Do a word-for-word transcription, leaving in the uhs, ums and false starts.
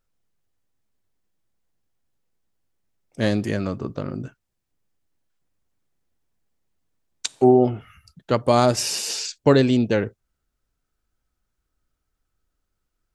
Entiendo totalmente. Uh, Capaz por el Inter.